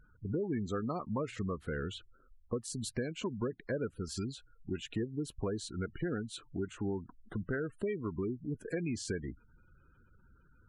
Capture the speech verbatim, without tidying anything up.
The buildings are not mushroom affairs, but substantial brick edifices which give this place an appearance which will compare favorably with any city.